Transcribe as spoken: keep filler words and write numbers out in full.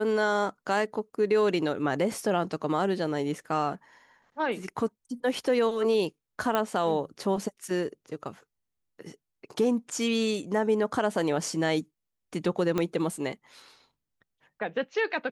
ろんな外国料理の、まあ、レストランとかもあるじゃないですか。はい。こっちの人用に辛さうん。を調節っていうか、現地並みの辛さにはしないってどこでも言ってますね。か、じゃあ中華と